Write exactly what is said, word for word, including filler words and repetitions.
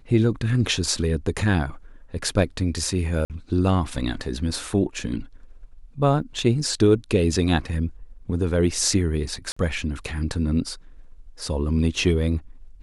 He looked anxiously at the cow, expecting to see her laughing at his misfortune, but she stood gazing at him with a very serious expression of countenance, solemnly chewing,